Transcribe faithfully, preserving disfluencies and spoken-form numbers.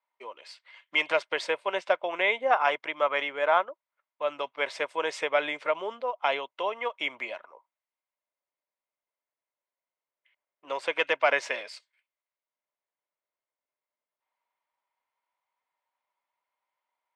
Mientras Perséfone está con ella, hay primavera y verano. Cuando Perséfone se va al inframundo, hay otoño e invierno. No sé qué te parece eso.